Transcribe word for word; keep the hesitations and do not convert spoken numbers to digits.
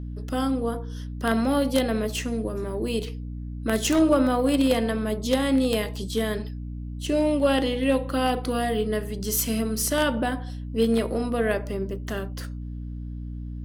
pangwa pamoja na machungwa mawili. Machungwa mawili yana majani ya kijani. Chungwa lililokatwa lina vijisehemu saba vyenye umbo la pembe tatu.